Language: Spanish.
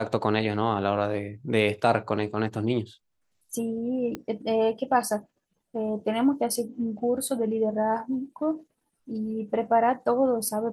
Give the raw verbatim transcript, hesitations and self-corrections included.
contacto con ellos, ¿no? A la hora de, de estar con, con estos niños. Sí, eh, ¿qué pasa? Eh, tenemos que hacer un curso de liderazgo y preparar todo, ¿sabe?